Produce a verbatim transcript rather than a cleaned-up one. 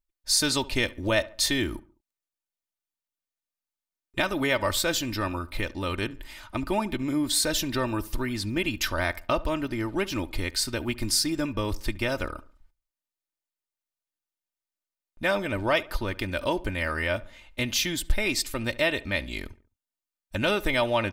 Sizzle-Kit Wet two. Now that we have our Session Drummer kit loaded, I'm going to move Session Drummer three's MIDI track up under the original kick so that we can see them both together. Now I'm going to right-click in the Open area and choose Paste from the Edit menu. Another thing I want to